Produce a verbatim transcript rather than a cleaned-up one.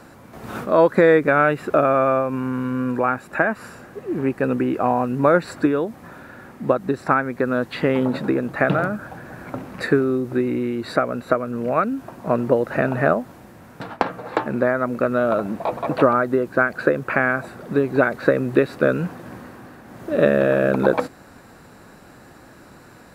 Okay guys, um, last test. We're gonna be on merged steel, but this time we're gonna change the antenna to the seven seven one on both handheld, and then I'm gonna drive the exact same path, the exact same distance, and let's